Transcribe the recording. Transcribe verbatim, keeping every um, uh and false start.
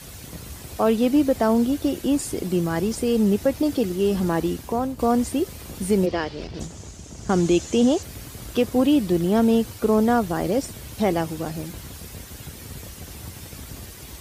और ये भी बताऊंगी कि इस बीमारी से निपटने के लिए हमारी कौन कौन सी जिम्मेदारियां हैं। हम देखते हैं कि पूरी दुनिया में कोरोना वायरस फैला हुआ है।